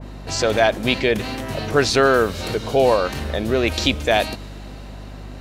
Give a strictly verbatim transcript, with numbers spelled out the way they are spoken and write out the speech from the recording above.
so that we could preserve the core and really keep that